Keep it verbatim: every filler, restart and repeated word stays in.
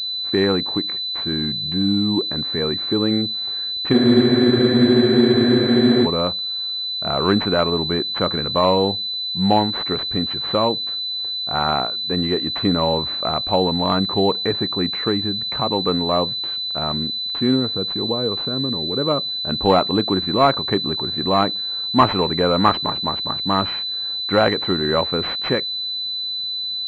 fairly quick to do and fairly filling. Water, uh, rinse it out a little bit, chuck it in a bowl, monstrous pinch of salt. Uh, then you get your tin of uh, pole and line caught, ethically treated, cuddled and loved um, tuna, if that's your way, or salmon, or whatever, and pour out the liquid if you like, or keep the liquid if you'd like. Mush it all together, mush, mush, mush, mush, mush. Drag it through to your office, check